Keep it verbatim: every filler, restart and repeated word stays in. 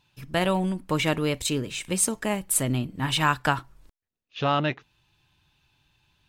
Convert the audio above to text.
Beroun požaduje příliš vysoké ceny na žáka. Článek